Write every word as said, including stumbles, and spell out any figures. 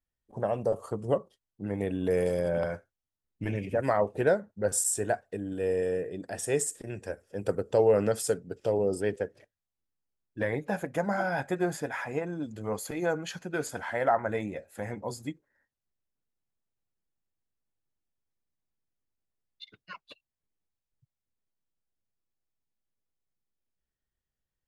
يكون عندك خبرة من ال من الجامعة وكده، بس لا ال- الأساس أنت أنت بتطور نفسك، بتطور ذاتك. لأن أنت في الجامعة هتدرس الحياة الدراسية، مش هتدرس الحياة العملية. فاهم قصدي؟